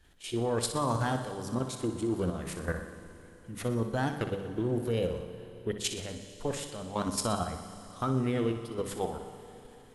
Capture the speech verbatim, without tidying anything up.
She wore a small hat that was much too juvenile for her, and from the back of it a blue veil, which she had pushed on one side, hung nearly to the floor.